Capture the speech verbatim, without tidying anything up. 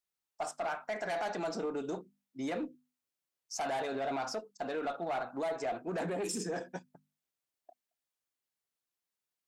Pas praktek ternyata cuma suruh duduk, diem, sadari udara masuk, sadari udah keluar, dua jam, udah beres.